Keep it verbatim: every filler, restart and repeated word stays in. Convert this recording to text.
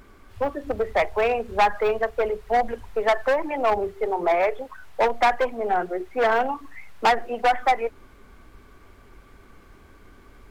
Cursos subsequentes atende aquele público que já terminou o ensino médio ou está terminando esse ano, mas e gostaria de